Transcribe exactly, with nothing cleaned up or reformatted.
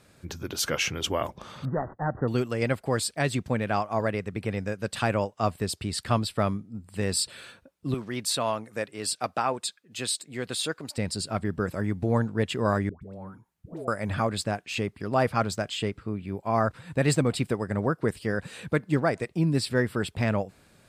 into the discussion as well. Yes, absolutely. And of course, as you pointed out already at the beginning, the, the title of this piece comes from this Lou Reed song that is about just you're the circumstances of your birth. Are you born rich or are you born poor? And how does that shape your life? How does that shape who you are? That is the motif that we're going to work with here. But you're right that in this very first panel,